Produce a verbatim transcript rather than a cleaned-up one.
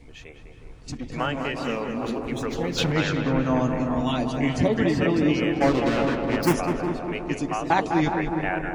machine. In my case, so I'm looking for a little transformation going on in our lives. And integrity really is a part of it. It's, just, it's exactly a pattern.